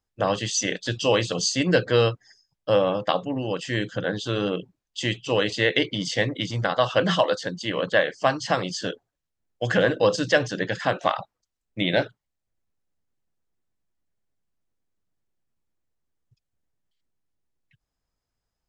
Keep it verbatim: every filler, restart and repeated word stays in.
然后去写，去做一首新的歌，呃，倒不如我去可能是去做一些，诶，以前已经达到很好的成绩，我再翻唱一次，我可能我是这样子的一个看法，你呢？